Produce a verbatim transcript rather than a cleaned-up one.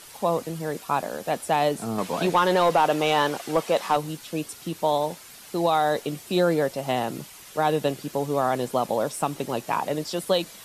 quote in Harry Potter that says, oh, boy. You want to know about a man, look at how he treats people who are inferior to him rather than people who are on his level, or something like that. And it's just like,